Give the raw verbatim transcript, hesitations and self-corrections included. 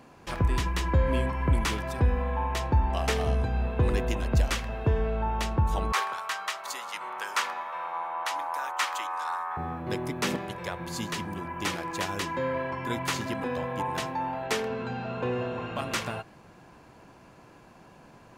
Hati miếng đừng dối chân. Ờ, mình đây tin là chợ. Không được là sẽ dìm từ. Mình ta chút gì nè. Để kích thúc đi gặp sẽ dìm nụ tin là chợ. Rồi sẽ dìm một tỏ tin nè. Băng ta.